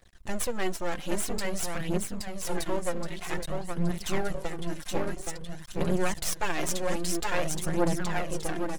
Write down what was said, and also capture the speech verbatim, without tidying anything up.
Then Sir Lancelot hastened to his friends and told them what had happened, and withdrew with them to the forest. And he left spies to entice and would entice them.